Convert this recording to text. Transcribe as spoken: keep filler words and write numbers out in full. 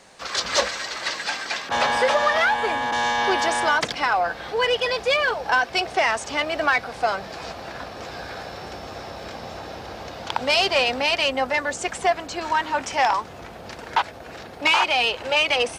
Susan, what happened? We just lost power. What are you gonna do? Uh, think fast. Hand me the microphone. Mayday, Mayday, November six seven two one Hotel. Mayday, Mayday.